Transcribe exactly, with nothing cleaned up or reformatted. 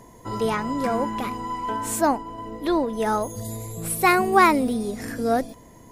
良有感，宋·陆游。三万里河